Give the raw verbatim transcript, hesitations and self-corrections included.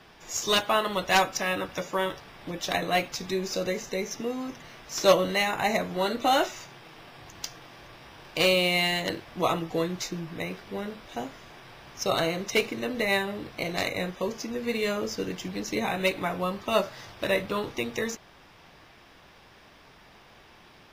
slap on them without tying up the front, which I like to do so they stay smooth. So now I have one puff, and well, I'm going to make one puff. So I am taking them down, and I am posting the video so that you can see how I make my one puff. But I don't think there's